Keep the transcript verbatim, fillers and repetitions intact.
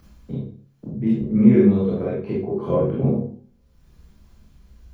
い見るものとかで結構変わると思う。